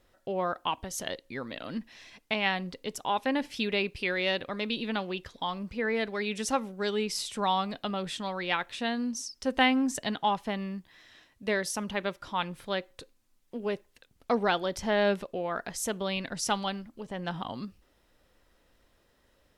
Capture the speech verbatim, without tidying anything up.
or opposite your moon. And it's often a few day period or maybe even a week long period where you just have really strong emotional reactions to things. And often there's some type of conflict with a relative or a sibling or someone within the home.